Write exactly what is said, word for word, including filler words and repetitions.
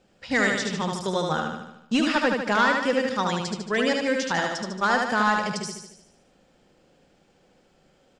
Parent should homeschool alone. You have a God-given calling to bring up your child to love God and to